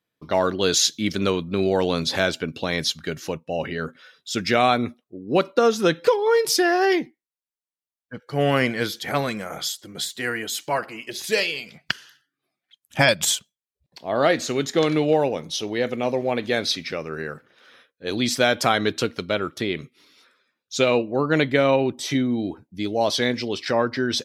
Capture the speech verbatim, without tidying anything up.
regardless, even though New Orleans has been playing some good football here. So, John, what does the coin say? The coin is telling us the mysterious Sparky is saying heads. All right, so it's going New Orleans. So we have another one against each other here. At least that time it took the better team. So we're going to go to the Los Angeles Chargers